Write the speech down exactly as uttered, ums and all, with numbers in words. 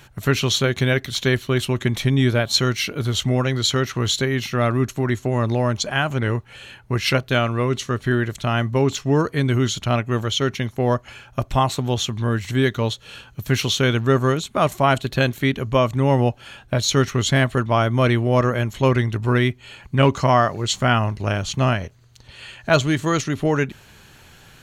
Officials say Connecticut State Police will continue that search this morning. The search was staged around Route forty-four and Lawrence Avenue, which shut down roads for a period of time. Boats were in the Housatonic River searching for a possible submerged vehicles. Officials say the river is about five to ten feet above normal. That search was hampered by muddy water and floating debris. No car was found last night. As we first reported,